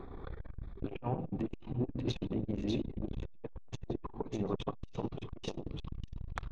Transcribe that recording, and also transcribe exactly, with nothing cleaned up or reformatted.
Les gens décident de se déguiser et de se faire passer pour une ressortissante prussienne.